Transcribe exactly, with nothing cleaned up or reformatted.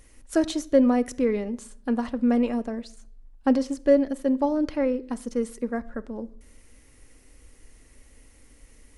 Such has been my experience, and that of many others, and it has been as involuntary as it is irreparable.